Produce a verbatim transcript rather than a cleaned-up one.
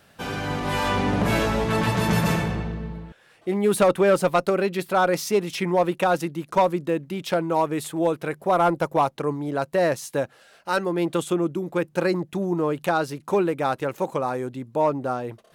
Il New South Wales ha fatto registrare sedici nuovi casi di covid diciannove su oltre quarantaquattromila test. Al momento sono dunque trentuno i casi collegati al focolaio di Bondi.